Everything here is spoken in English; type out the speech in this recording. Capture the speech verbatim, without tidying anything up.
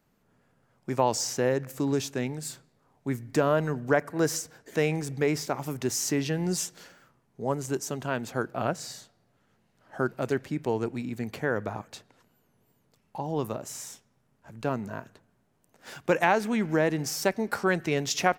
We've all said foolish things. We've done reckless things based off of decisions, ones that sometimes hurt us, hurt other people that we even care about. All of us have done that. But as we read in Second Corinthians chapter